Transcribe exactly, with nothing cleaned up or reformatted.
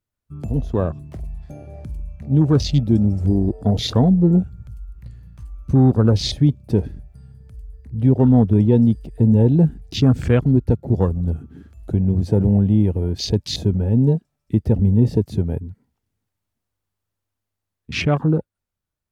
Bonsoir. Nous voici de nouveau ensemble pour la suite du roman de Yannick Haenel, Tiens ferme ta couronne, que nous allons lire cette semaine et terminer cette semaine. Charles